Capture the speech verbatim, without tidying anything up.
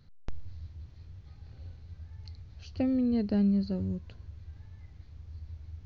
что меня даня зовут